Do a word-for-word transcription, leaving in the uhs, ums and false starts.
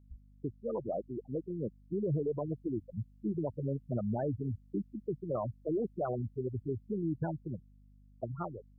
To celebrate the opening of Schooner Hillib on the Philippines, he's offering an amazing fifty percent off all selling services to new customers. And Hugget